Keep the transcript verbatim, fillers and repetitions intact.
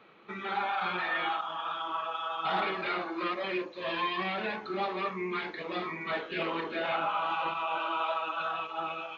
أنور القولك وضمك ضمة جودا